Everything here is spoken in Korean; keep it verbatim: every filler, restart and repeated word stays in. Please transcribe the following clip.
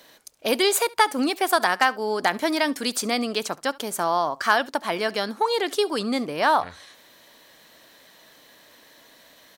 애들 셋 다 독립해서 나가고 남편이랑 둘이 지내는 게 적적해서 가을부터 반려견 홍이를 키우고 있는데요.